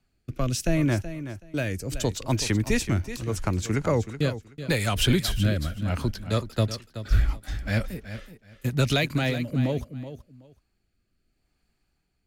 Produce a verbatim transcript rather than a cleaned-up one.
de Palestijnen leidt. Of tot antisemitisme. Dat kan natuurlijk ook. Ja. Nee, absoluut. Nee, maar, maar goed, dat, dat, dat, dat, dat lijkt mij onmogelijk.